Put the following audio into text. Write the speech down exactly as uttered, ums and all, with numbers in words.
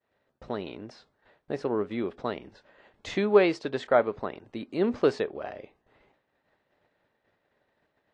planes. Nice little review of planes. Two ways to describe a plane. The implicit way